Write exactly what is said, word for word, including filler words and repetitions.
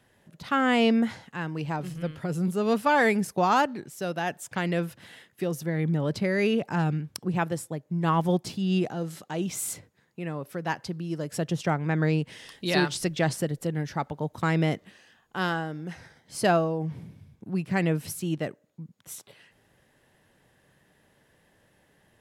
time. Um, we have mm-hmm. the presence of a firing squad. So that's kind of feels very military. Um, we have this like novelty of ice, you know, for that to be like such a strong memory, yeah. so which suggests that it's in a tropical climate. Um, so we kind of see that